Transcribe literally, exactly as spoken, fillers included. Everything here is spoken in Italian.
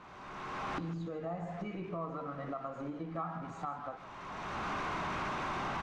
I suoi resti riposano nella basilica di Santa